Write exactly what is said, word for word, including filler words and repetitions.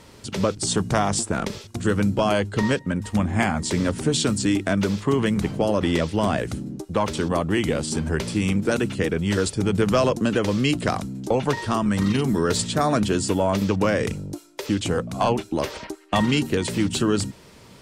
but surpass them, driven by a commitment to enhancing efficiency and improving the quality of life. Doctor Rodriguez and her team dedicated years to the development of Amica, overcoming numerous challenges along the way. Future outlook: Amica's future is